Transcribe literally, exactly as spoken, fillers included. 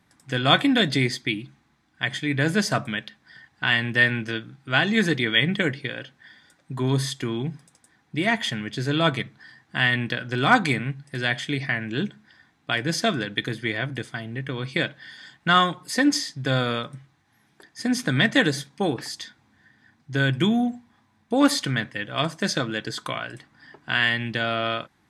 The login.jsp actually does the submit, and then the values that you've entered here goes to the action, which is a login. And the login is actually handled by the servlet because we have defined it over here. Now, since the since the method is post, the do post method of the servlet is called, and uh,